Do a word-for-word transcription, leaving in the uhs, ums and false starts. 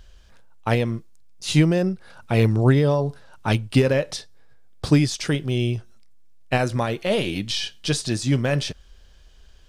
I am human. I am real. I get it. Please treat me as my age, just as you mentioned.